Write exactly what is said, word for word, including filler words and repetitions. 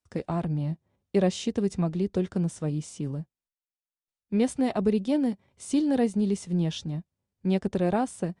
армия и рассчитывать могли только на свои силы. Местные аборигены сильно разнились внешне. Некоторые расы